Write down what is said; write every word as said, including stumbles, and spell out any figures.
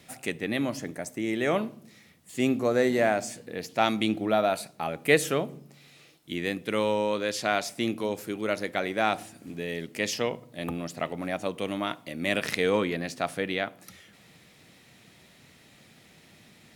que tenemos en Castilla y León. Cinco de ellas están vinculadas al queso y dentro de esas cinco figuras de calidad del queso en nuestra comunidad autónoma emerge hoy en esta feria